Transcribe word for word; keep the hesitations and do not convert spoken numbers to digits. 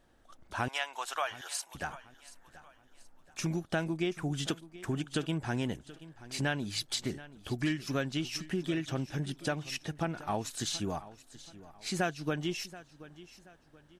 방해한 것으로 알려졌습니다. 중국 당국의 조직적, 조직적인 방해는 지난 이십칠일 독일 주간지 슈필겔 전 편집장 슈테판 아우스트 씨와 시사 주간지 슈,